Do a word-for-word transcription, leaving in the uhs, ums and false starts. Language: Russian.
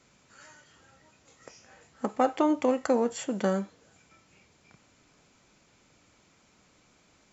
а потом только вот сюда